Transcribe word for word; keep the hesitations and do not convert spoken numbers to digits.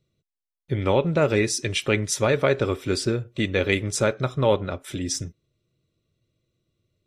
Im Norden Dares entspringen zwei weitere Flüsse, die in der Regenzeit nach Norden abfließen.